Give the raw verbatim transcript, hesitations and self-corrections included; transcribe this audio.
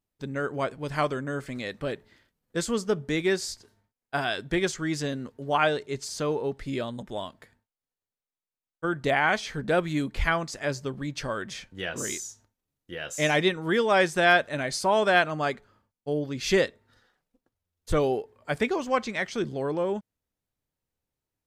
the ner- what, with how they're nerfing it, but this was the biggest uh, biggest reason why it's so O P on LeBlanc. Her dash, her W counts as the recharge yes. rate. Yes. And I didn't realize that, and I saw that, and I'm like, holy shit. So I think I was watching actually Lorlo